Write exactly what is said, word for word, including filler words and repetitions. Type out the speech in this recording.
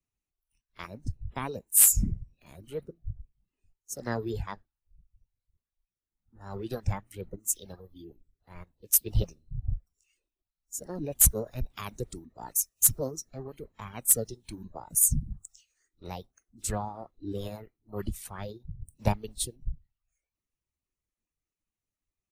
and balance and ribbon. So now we have now we don't have ribbons in our view and it's been hidden. So now let's go and add the toolbars. Suppose I want to add certain toolbars like draw, layer, modify, dimension.